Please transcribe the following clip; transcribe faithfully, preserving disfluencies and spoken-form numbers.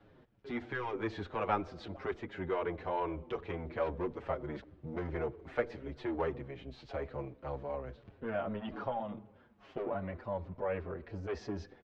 Do you feel that this has kind of answered some critics regarding Khan ducking Kell Brook, the fact that he's moving up effectively two weight divisions to take on Alvarez? Yeah, I mean, you can't fault Amir Khan for bravery, because this is